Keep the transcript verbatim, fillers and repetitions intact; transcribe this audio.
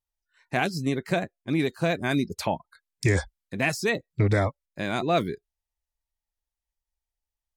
Hey, I just need a cut. I need a cut and I need to talk. Yeah. And that's it. No doubt. And I love it.